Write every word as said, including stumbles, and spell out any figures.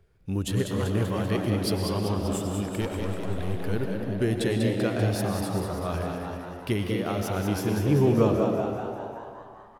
مجھے آنے والے انضمام اور حصول کے عمل کو لے کر بے چینی کا احساس ہو رہا ہے کہ یہ آسانی سے نہیں ہوگا۔